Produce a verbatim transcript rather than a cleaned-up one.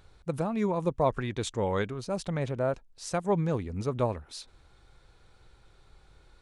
The value of the property destroyed was estimated at several millions of dollars.